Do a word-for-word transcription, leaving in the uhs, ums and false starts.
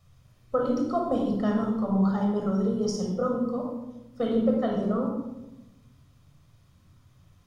Políticos mexicanos como Jaime Rodríguez el Bronco, Felipe Calderón,